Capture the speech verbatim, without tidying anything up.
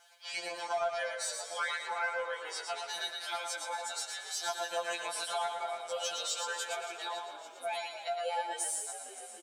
Healing projects, quiet rivalries, unintended consequences, stuff that nobody wants to talk about, those are the stories about me now. Right, L E M S.